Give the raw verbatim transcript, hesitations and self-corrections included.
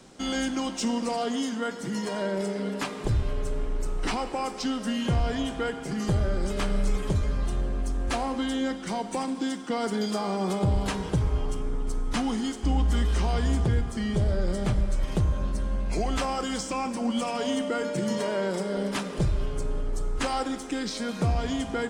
ਨੂੰ ਚੁਰਾਈ ਬੈਠੀ ਐ ਖਾਬਾਂ ਚ ਵੀ ਆਈ ਬੈਠੀ ਐ ਆਵੇਂ ਅੱਖਾਂ ਬੰਦ ਕਰ ਲਾ ਤੂੰ ਹੀ ਤੂੰ ਦਿਖਾਈ ਦੇਤੀ ਐ ਹੋ ਲਾਰੀ ਸਾਨੂੰ ਲਾਈ ਬੈਠੀ ਐ ਕਰਕੇ ਸ਼ਦਾਈ ਬੈਠੀ